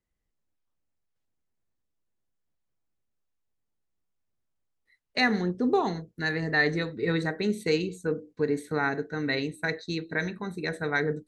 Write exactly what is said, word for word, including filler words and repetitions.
É muito bom, na verdade, eu, eu já pensei so- por esse lado também, só que para mim conseguir essa vaga do